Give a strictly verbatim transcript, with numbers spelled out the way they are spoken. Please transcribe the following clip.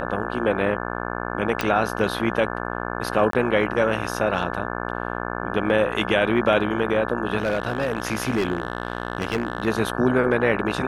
बताता हूँ कि मैंने मैंने क्लास दसवीं तक स्काउट एंड गाइड का मैं हिस्सा रहा था। जब मैं ग्यारहवीं बारहवीं में गया तो मुझे लगा था मैं एनसीसी ले लूँ, लेकिन जिस स्कूल में मैंने एडमिशन